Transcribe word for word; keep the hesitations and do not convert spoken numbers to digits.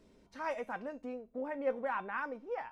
ใช่ไอสัตว์เรื่องจริงกูให้เมียกูไปอาบน้ำไอ้เหี้ย